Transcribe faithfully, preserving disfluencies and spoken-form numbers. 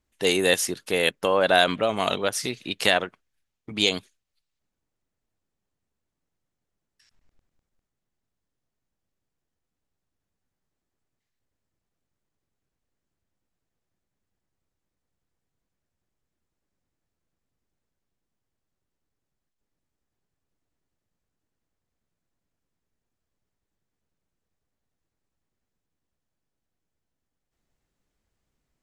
de y decir que todo era en broma o algo así y quedar bien.